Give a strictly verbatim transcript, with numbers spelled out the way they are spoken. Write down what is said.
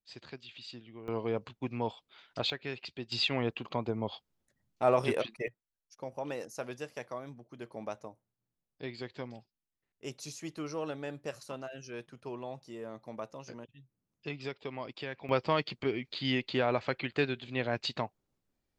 C'est très difficile. Il y a beaucoup de morts. À chaque expédition, il y a tout le temps des morts. Alors, Depuis... ok, je comprends, mais ça veut dire qu'il y a quand même beaucoup de combattants. Exactement. Et tu suis toujours le même personnage tout au long qui est un combattant, j'imagine? Exactement. Et qui est un combattant et qui, peut, qui, qui a la faculté de devenir un titan.